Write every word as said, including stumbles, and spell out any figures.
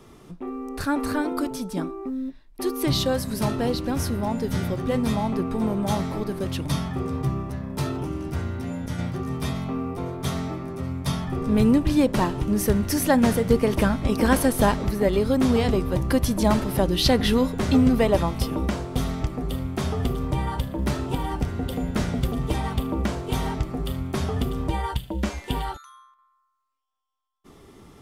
Train-train quotidien. Toutes ces choses vous empêchent bien souvent de vivre pleinement de bons moments au cours de votre journée. Mais n'oubliez pas, nous sommes tous la noisette de quelqu'un et grâce à ça, vous allez renouer avec votre quotidien pour faire de chaque jour une nouvelle aventure.